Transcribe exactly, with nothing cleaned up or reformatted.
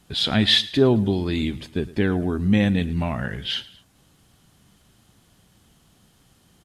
I still believed that there were men in Mars.